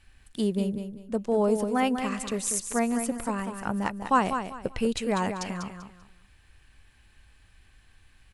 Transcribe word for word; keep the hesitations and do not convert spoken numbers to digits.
Even the boys of Lancaster sprang in surprise on that quiet but patriotic town.